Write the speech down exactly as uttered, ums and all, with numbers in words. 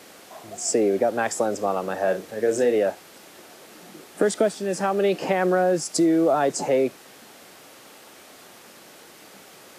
Let's see, we got Max Lensmont on my head. There goes Zadia. First question is, how many cameras do I take